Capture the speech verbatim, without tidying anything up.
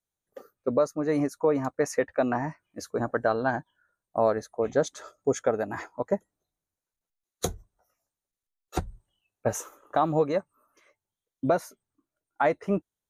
तो बस मुझे इसको यहाँ पे सेट करना है, इसको यहाँ पर डालना है और इसको जस्ट पुश कर देना है। ओके, बस काम हो गया। बस आई थिंक